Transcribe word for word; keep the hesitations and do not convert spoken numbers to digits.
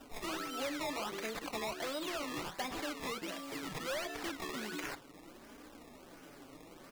These window markers can I earn in special paper. Your complete.